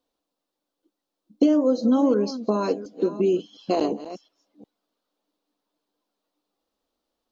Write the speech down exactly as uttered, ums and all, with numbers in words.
There was no respite to be had.